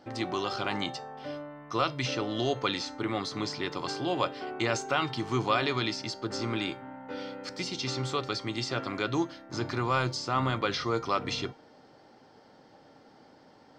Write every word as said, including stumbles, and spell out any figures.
где было хоронить. Кладбища лопались в прямом смысле этого слова, и останки вываливались из-под земли. В тысяча семьсот восьмидесятом году закрывают самое большое кладбище